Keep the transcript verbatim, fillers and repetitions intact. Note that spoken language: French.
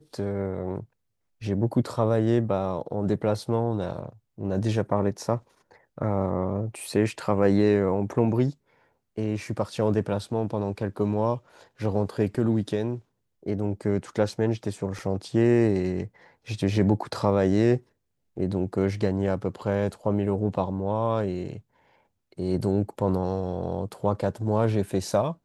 euh, j'ai beaucoup travaillé bah, en déplacement, on a, on a déjà parlé de ça. Euh, tu sais, je travaillais euh, en plomberie et je suis parti en déplacement pendant quelques mois. Je rentrais que le week-end et donc euh, toute la semaine j'étais sur le chantier et j'étais- j'ai beaucoup travaillé et donc euh, je gagnais à peu près trois mille euros par mois et, et donc pendant trois quatre mois j'ai fait ça.